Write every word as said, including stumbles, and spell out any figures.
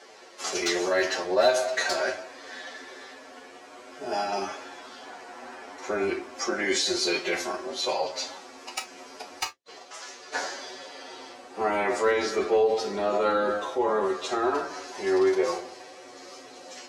So your right to left cut uh, pro produces a different result. Alright, I've raised the bolt another quarter of a turn. Here we go.